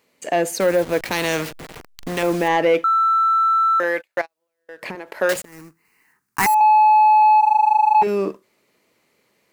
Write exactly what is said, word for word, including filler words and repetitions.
as sort of a kind of nomadic traveler kind of person. I